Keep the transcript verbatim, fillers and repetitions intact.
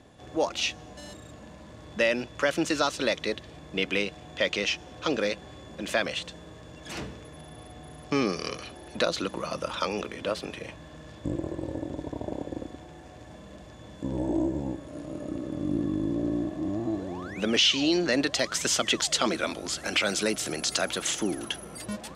Watch. Then preferences are selected, nibbly, peckish, hungry, and famished. Hmm, he does look rather hungry, doesn't he? The machine then detects the subject's tummy rumbles and translates them into types of food.